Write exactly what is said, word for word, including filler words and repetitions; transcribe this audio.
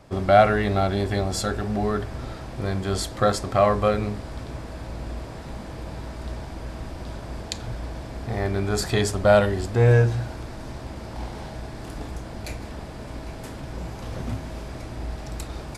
the battery, not anything on the circuit board, and then just press the power button. And in this case the battery is dead.